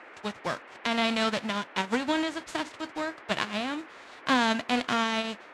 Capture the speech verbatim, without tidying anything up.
with work. And I know that not everyone is obsessed with work, but I am. Um, and I